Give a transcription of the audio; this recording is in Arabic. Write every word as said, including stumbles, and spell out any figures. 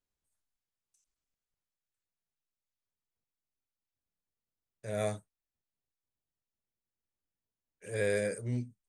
اه. آه، م-